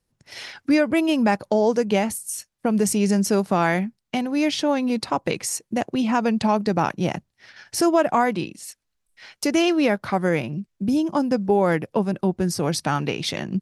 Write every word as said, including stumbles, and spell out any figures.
We are bringing back all the guests from the season so far, and we are showing you topics that we haven't talked about yet. So what are these? Today we are covering being on the board of an open source foundation.